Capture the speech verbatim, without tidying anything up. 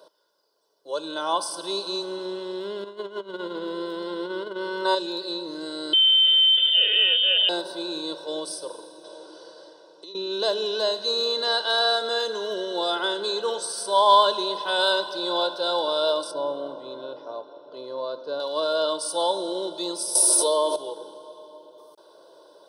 والعصر إن الإنسان في خسر إلا الذين آمنوا وعملوا الصالحات وتواصوا بالحق وتواصوا بالصبر.